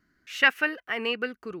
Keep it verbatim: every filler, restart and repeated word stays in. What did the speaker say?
शऴल् enable कुरु।